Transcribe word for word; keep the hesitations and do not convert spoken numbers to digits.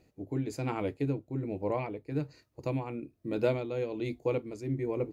وكل سنة على كده وكل مباراة على كده. فطبعا ما ده لا يليق ولا بمازيمبي ولا